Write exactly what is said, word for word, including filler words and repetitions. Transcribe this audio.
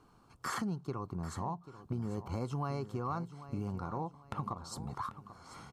큰 인기를 얻으면서 민요의 대중화에 기여한 유행가로 평가받습니다.